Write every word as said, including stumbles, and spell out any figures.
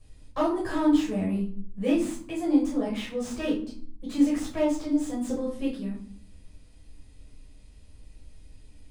On the contrary, this is an intellectual state, which is expressed in a sensible figure.